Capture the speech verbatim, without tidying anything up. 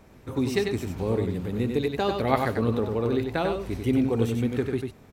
Judicial, que es un poder independiente del Estado, trabaja con otro poder del Estado que tiene un conocimiento específico